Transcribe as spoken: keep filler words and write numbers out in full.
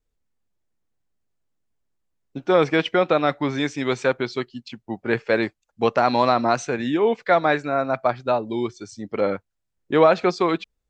Então, eu queria te perguntar, na cozinha, assim, você é a pessoa que, tipo, prefere botar a mão na massa ali ou ficar mais na, na parte da louça, assim, pra... Eu acho que eu sou,